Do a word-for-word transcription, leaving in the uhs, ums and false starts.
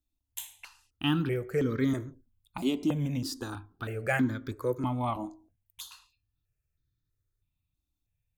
Henry Okello Oryem aye tye minista pa Uganda pi kop ma woko.